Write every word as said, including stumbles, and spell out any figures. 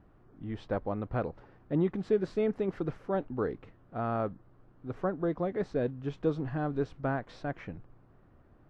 you step on the pedal. And you can say the same thing for the front brake. Uh, the front brake, like I said, just doesn't have this back section.